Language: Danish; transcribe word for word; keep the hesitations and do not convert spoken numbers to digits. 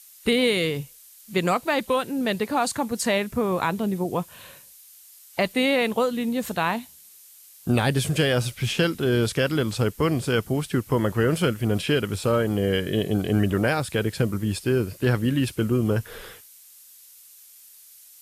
Det vil nok være i bunden, men det kan også komme på tale på andre niveauer. Er det en rød linje for dig? Nej, det synes jeg er altså specielt øh, skattelettelser i bunden, ser jeg positivt på. Man kunne eventuelt finansiere det ved så en, øh, en, en millionærskat eksempelvis. Det, det har vi lige spillet ud med.